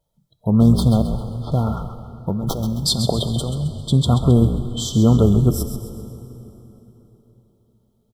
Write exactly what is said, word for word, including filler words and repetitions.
我们一起来谈一下我们在冥想过程中经常会使用的一个词